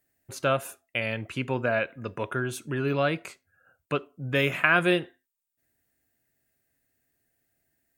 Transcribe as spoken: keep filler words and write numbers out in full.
stuff and people that the bookers really like, but they haven't